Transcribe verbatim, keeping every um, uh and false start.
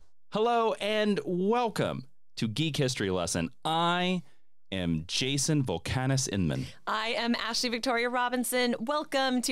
Hello and welcome to Geek History Lesson. I am Jason Volcanis Inman. I am Ashley Victoria Robinson. Welcome to